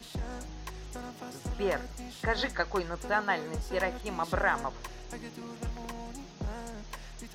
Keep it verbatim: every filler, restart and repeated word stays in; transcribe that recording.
Сбер, скажи, какой национальности Рахим Абрамов?